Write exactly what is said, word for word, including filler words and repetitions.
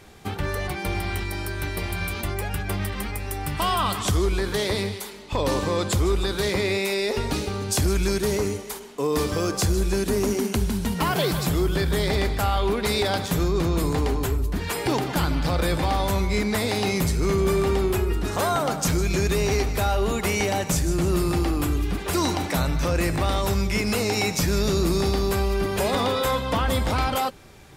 हाँ झूल रे हो हो झूल रे, झूल रे ओ हो झूल रे, अरे झूल रे काउड़िया झूल, तू कांधरे बाउंगी नहीं झूल। हाँ झूल रे काउड़िया झूल, तू कांधरे बाउंगी नहीं झूल। ओ पानी भारत